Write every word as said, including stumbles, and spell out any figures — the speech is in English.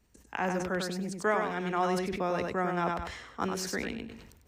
as a person he's growing. I mean, all these people are like growing up on the screen.